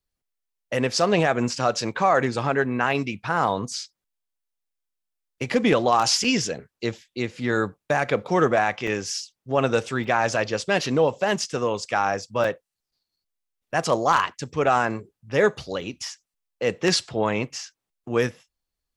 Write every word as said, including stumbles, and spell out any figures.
And if something happens to Hudson Card, who's one hundred ninety pounds, it could be a lost season if if your backup quarterback is one of the three guys I just mentioned. No offense to those guys, but that's a lot to put on their plate at this point with